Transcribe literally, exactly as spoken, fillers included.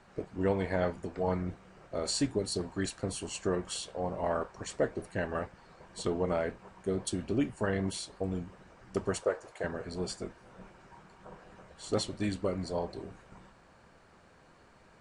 but we only have the one uh, sequence of grease pencil strokes on our perspective camera. So when I go to delete frames, only the perspective camera is listed. So that's what these buttons all do.